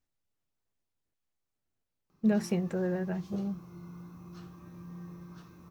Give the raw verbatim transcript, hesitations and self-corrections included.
Lo siento, de verdad. que-